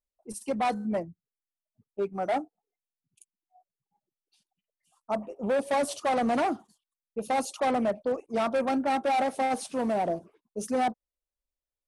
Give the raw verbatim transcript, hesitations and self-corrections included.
इसके बाद में एक मैडम, अब वो फर्स्ट कॉलम है ना, ये फर्स्ट कॉलम है, तो यहाँ पे वन कहाँ पे आ रहा है, फर्स्ट रो में आ रहा है, इसलिए आप